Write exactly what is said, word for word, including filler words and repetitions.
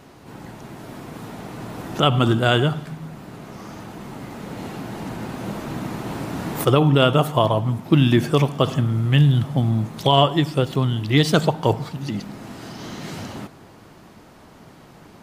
تأمل الآية: فلولا نفر من كل فرقة منهم طائفة ليتفقهوا في الدين.